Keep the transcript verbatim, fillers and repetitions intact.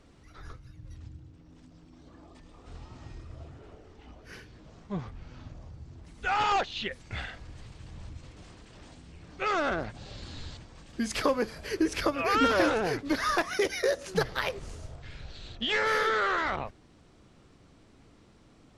Oh shit! Uh. He's coming! He's coming! Uh. Nice! Nice! Yeah!